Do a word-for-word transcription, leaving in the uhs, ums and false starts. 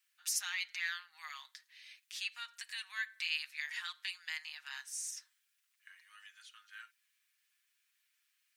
Upside down world. Keep up the good work, Dave. You're helping many of us. Here, you want to read this one too?